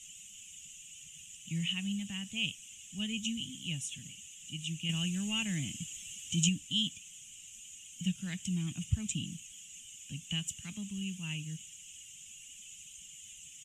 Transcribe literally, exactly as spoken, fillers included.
You're having a bad day. What did you eat yesterday? Did you get all your water in? Did you eat the correct amount of protein? Like, that's probably why you're